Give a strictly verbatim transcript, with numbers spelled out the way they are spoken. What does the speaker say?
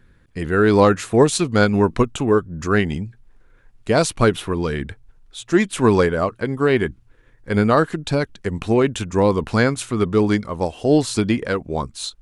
A very large force of men were put to work draining, gas pipes were laid, streets were laid out and graded, and an architect employed to draw the plans for the building of a whole city at once.